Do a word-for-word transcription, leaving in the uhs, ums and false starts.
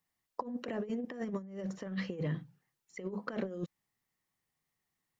Compra-venta de moneda extranjera: se busca reducir